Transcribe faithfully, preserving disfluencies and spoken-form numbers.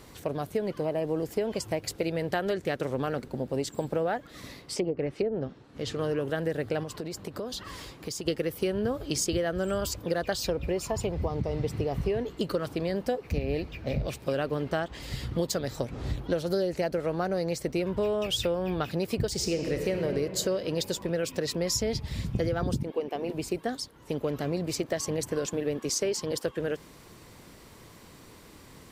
Formación y toda la evolución que está experimentando el teatro romano, que como podéis comprobar sigue creciendo. Es uno de los grandes reclamos turísticos que sigue creciendo y sigue dándonos gratas sorpresas en cuanto a investigación y conocimiento que él eh, os podrá contar mucho mejor. Los datos del teatro romano en este tiempo son magníficos y siguen creciendo. De hecho, en estos primeros tres meses ya llevamos cincuenta mil visitas, cincuenta mil visitas en este dos mil veintiséis, en estos primeros